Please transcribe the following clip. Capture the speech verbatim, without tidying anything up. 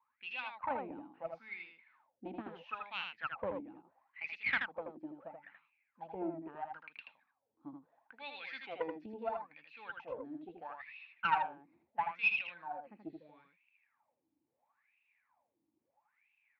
比较困扰，还是没办法说话比较困扰，还是看不到比较困扰？每个人答案都不同。嗯，不过我是觉得今天我们的作者呢，这个呃蓝介休呢，他其实